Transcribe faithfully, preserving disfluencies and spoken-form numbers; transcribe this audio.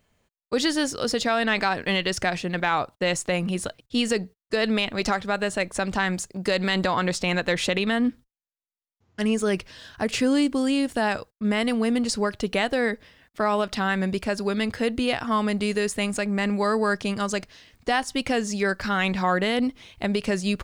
which is this, so Charlie and I got in a discussion about this thing. He's he's a good man. We talked about this, like sometimes good men don't understand that they're shitty men. And he's like, I truly believe that men and women just work together for all of time. And because women could be at home and do those things like men were working, I was like, that's because you're kind-hearted and because you